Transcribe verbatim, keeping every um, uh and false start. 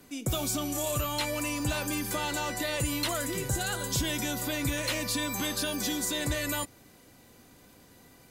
Throw some water on him, let me find out that he working. Trigger finger itching, bitch, I'm juicing and I'm